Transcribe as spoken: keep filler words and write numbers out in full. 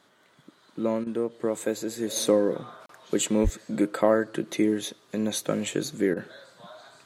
Londo professes his sorrow, which moves G'Kar to tears and astonishes Vir.